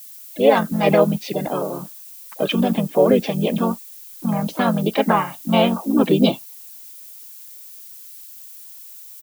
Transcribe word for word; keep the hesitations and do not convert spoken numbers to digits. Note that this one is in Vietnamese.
Thế là ngày đầu mình chỉ cần ở ở trung tâm thành phố để trải nghiệm thôi. Ngày hôm sau mình đi Cát Bà, nghe cũng hợp lý nhỉ?